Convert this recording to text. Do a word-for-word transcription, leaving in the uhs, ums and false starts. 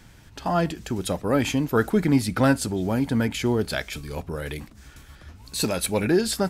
tied to its operation for a quick and easy glanceable way to make sure it's actually operating. So that's what it is. That's